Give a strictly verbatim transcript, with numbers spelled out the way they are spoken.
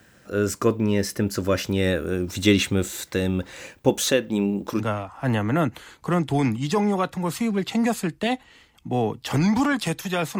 zgodnie z tym, co właśnie widzieliśmy w tym poprzednim. 하냐면은 그런 돈 이적료 같은 거 수입을 챙겼을 때 뭐 전부를 재투자할 수는